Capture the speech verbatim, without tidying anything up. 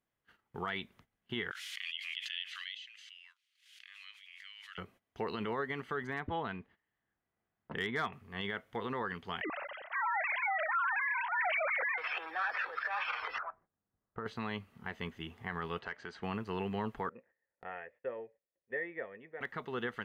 right here. And you can get that information for, well, we can go over to Portland, Oregon, for example, and there you go. Now you got Portland, Oregon playing. Personally, I think the Amarillo, Texas one is a little more important. Uh, so there you go, and you've got a couple of different